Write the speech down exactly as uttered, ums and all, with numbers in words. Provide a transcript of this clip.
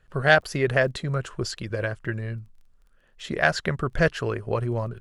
Perhaps he had had too much whiskey that afternoon. She asked him perpetually what he wanted.